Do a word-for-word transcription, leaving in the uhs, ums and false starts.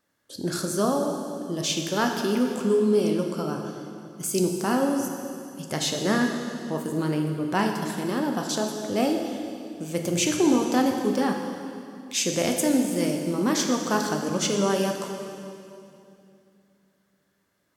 נחזור לשגרה כאילו כלום לא קרה. עשינו פאוז, הייתה שנה, רוב הזמן היינו בבית וכן הלאה, ועכשיו פליי, ותמשיכו מאותה נקודה. כשבעצם זה ממש לא ככה, זה לא שלא היה